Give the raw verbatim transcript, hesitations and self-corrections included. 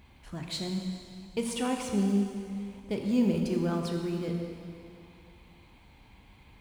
Flexion, it strikes me that you may do well to read it.